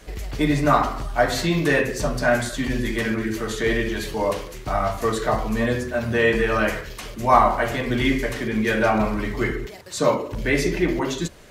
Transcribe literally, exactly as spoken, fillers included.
It is not. I've seen that sometimes students, they get really frustrated just for uh, first couple minutes, and they, they're like, wow, I can't believe I couldn't get that one really quick. So basically watch this